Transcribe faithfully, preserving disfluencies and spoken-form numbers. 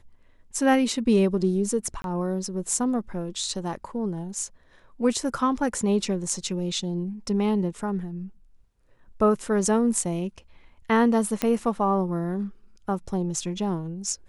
so that he should be able to use its powers with some approach to that coolness which the complex nature of the situation demanded from him, both for his own sake and as the faithful follower of plain Mister Jones,